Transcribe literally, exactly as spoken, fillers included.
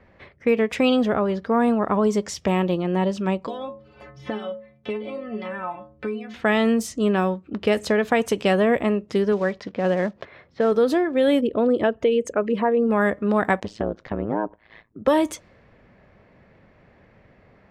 Creator trainings, we're always growing, we're always expanding, and that is my goal. So get in now, bring your friends, you know, get certified together and do the work together. So those are really the only updates. I'll be having more more episodes coming up, but